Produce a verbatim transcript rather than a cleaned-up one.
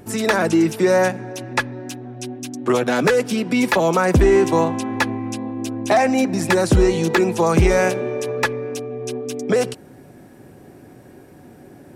Tina dey fear. Brother, make it be for my favor. Any business where you bring for here, make